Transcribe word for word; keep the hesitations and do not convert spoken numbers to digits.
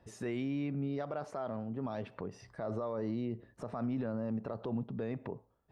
Esses aí me abraçaram demais, pô. Esse casal aí, essa família, né, me tratou muito bem, pô.